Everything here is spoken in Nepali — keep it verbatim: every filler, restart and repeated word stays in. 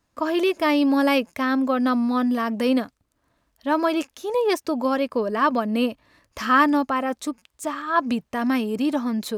कहिलेकाहीँ मलाई काम गर्न मन लाग्दैन र मैले किन यस्तो गरेको होला भन्ने थाहा नपाएर चुपचाप भित्तामा हेरिरहन्छु।